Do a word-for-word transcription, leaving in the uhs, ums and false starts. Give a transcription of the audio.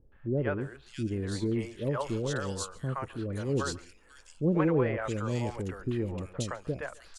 The others either engaged elsewhere or tactically unworthy, went away after a moment or two on the front steps,